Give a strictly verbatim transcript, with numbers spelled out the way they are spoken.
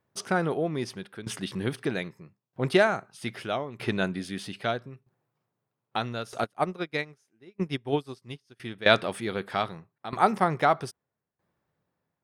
kleine Omis mit künstlichen Hüftgelenken. Und ja, sie klauen Kindern die Süßigkeiten. Anders als andere Gangs legen die Bosos nicht so viel Wert auf ihre Karren. Am Anfang gab es